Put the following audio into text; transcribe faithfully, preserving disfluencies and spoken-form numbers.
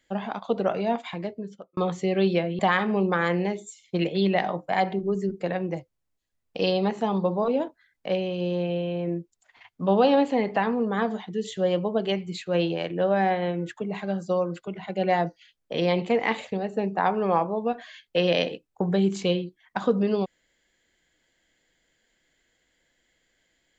أروح أخد رأيها في حاجات مص- مصيرية، التعامل مع الناس في العيلة أو في أهل جوزي والكلام ده. إيه مثلا بابايا، إيه بابايا مثلا التعامل معاه في حدود شوية، بابا جد شوية، اللي هو مش كل حاجة هزار، مش كل حاجة لعب. إيه يعني كان آخر مثلا تعامله مع بابا إيه كوباية شاي، أخد منه